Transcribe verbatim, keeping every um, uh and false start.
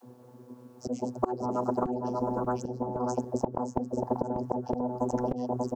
Существует много других методов важных для вашей безопасности, которые также необходимо решить.